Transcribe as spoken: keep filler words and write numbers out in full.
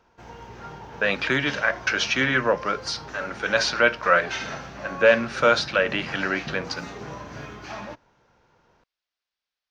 They included actress Julia Roberts and Vanessa Redgrave, and then First Lady Hillary Clinton.